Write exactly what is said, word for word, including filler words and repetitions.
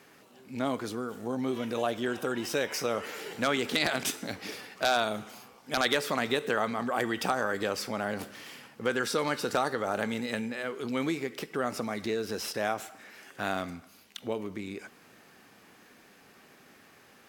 No, because we're we're moving to like year thirty-six, so no, you can't. uh, and I guess when I get there, I'm, I'm, I retire, I guess, when I, but there's so much to talk about. I mean, and uh, when we get kicked around some ideas as staff, um, what would be